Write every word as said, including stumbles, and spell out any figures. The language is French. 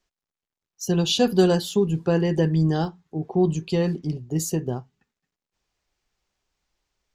C'est le chef de l'assaut du palais d'Amina au cours duquel il décéda.